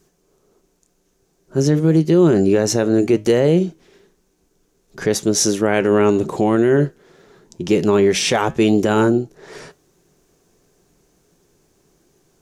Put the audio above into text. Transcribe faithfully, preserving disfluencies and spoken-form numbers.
How's everybody doing? You guys having a good day? Christmas is right around the corner. You getting all your shopping done?